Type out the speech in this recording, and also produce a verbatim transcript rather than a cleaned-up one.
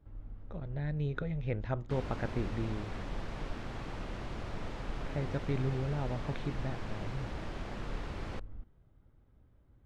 ก่อนหน้านี้ก็ยังเห็นทำตัวปกติดีใครจะไปรู้ล่ะว่าเขาคิดแบบไหน